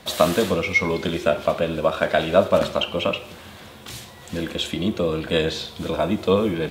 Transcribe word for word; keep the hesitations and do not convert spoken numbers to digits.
bastante, por eso suelo utilizar papel de baja calidad para estas cosas, del que es finito, del que es delgadito y del